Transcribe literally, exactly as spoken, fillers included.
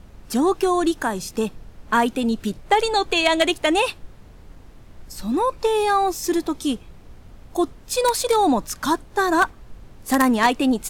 状況を理解して相手にぴったりの提案ができたね。その提案をするとき、こっちの資料も使ったら、さらに相手に伝